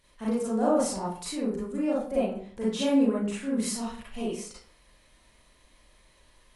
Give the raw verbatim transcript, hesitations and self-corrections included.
And it's a Lowestoft, too, the real thing, the genuine, true soft paste.